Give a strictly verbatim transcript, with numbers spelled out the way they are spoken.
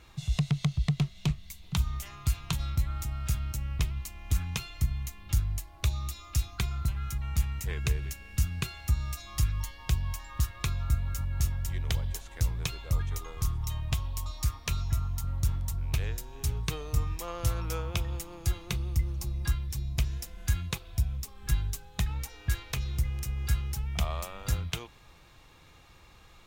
Hey, baby. You know I just can't live without your love. Never, my love. I don't